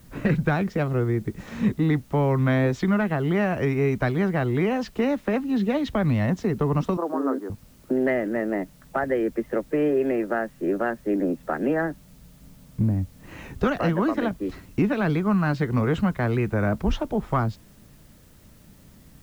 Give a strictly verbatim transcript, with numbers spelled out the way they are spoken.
Εντάξει, Αφροδίτη. Λοιπόν, ε, σύνορα Γαλλία, ε, Ιταλίας-Γαλλίας και φεύγεις για Ισπανία, έτσι, το γνωστό δρομολόγιο. Ναι, ναι, ναι. Πάντα η επιστροφή είναι η βάση. Η βάση είναι η Ισπανία. Ναι. Τώρα, πάντα εγώ ήθελα, ήθελα λίγο να σε γνωρίσουμε καλύτερα. Πώς αποφάσισες